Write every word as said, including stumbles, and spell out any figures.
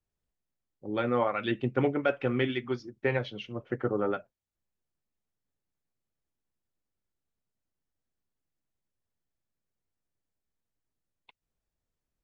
الله ينور عليك. انت ممكن بقى تكمل لي الجزء التاني عشان اشوفك فاكر ولا لا.